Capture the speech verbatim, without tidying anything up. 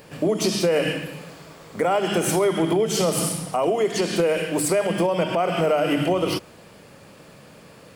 učite, gradite svoju budućnost, a uvijek ćete u svemu tome partnera i podršku